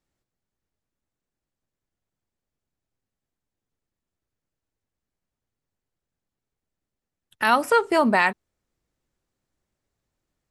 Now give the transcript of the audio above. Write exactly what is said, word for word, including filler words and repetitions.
I also feel bad.